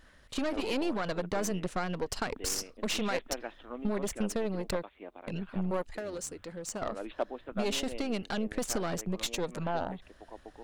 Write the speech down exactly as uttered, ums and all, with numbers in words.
She might be any one of a dozen definable types, or she might, more disconcertingly to him and more perilously to herself, be a shifting and uncrystallized mixture of them all.